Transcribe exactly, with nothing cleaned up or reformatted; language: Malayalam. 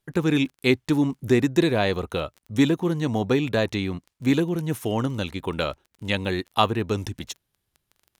പാവപ്പെട്ടവരിൽ ഏറ്റവും ദരിദ്രരായവർക്ക് വിലകുറഞ്ഞ മൊബൈൽ ഡാറ്റയും വിലകുറഞ്ഞ ഫോണും നൽകിക്കൊണ്ട് ഞങ്ങൾ അവരെ ബന്ധിപ്പിച്ചു.